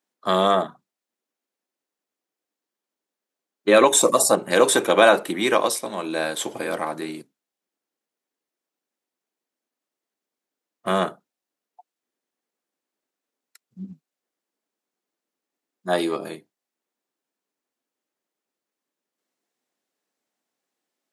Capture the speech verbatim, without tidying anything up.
اه. هي لوكسور اصلا، هي لوكسور كبلد كبيره اصلا ولا صغيره عاديه؟ اه. ايوه ايوه.